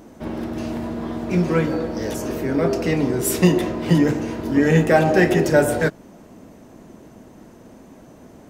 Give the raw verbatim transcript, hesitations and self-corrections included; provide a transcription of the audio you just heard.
In braille? Yes, if you're not keen, you see, you, you can take it as well.